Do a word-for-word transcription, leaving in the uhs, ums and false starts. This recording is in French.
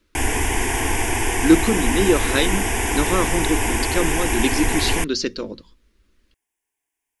Le commis Meyerheim n'aura à rendre compte qu'à moi de l'exécution de cet ordre.